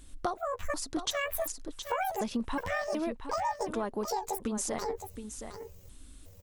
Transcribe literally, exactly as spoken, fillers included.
But possible chances for letting pop like what's been said.